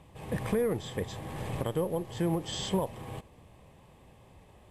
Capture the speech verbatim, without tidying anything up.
a clearance fit, but I don't want too much slop.